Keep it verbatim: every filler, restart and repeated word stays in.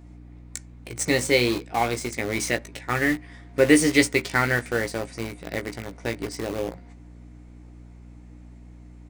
it's going to say, obviously it's going to reset the counter, but this is just the counter for, so if every time I click, you'll see that little